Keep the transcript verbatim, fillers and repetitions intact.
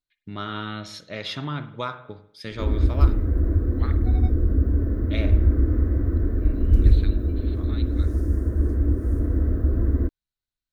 Mas é, chama guaco. Você já ouviu falar? Guaco? É. Hum, esse eu não ouvi falar, hein, cara.